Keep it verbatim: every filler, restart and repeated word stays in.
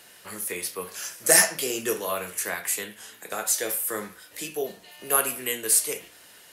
on Facebook. That gained a lot of traction. I got stuff from people not even in the state.